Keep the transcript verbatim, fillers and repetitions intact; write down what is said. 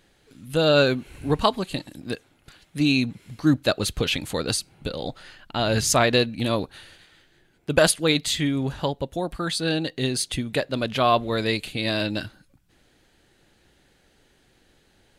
The Republican, the, the group that was pushing for this bill, uh, cited, you know, the best way to help a poor person is to get them a job where they can